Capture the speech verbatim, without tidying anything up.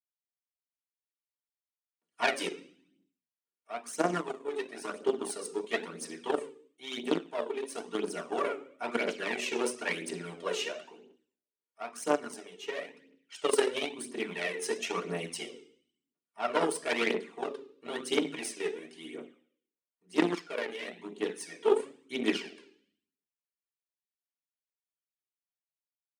Один. Оксана выходит из автобуса с букетом цветов и идет по улице вдоль забора, ограждающего строительную площадку. Оксана замечает, что за ней устремляется черная тень. Она ускоряет ход, но тень преследует ее. Девушка роняет букет цветов и бежит.